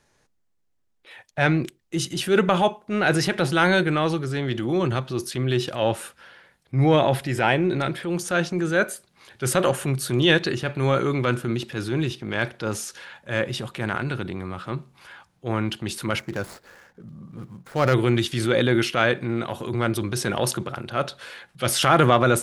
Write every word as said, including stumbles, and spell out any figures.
Ähm, ich, ich würde behaupten, also ich habe das lange genauso gesehen wie du und habe so ziemlich auf nur auf Design in Anführungszeichen gesetzt. Das hat auch funktioniert. Ich habe nur irgendwann für mich persönlich gemerkt, dass äh, ich auch gerne andere Dinge mache und mich zum Beispiel das äh, vordergründig visuelle Gestalten auch irgendwann so ein bisschen ausgebrannt hat. Was schade war, weil das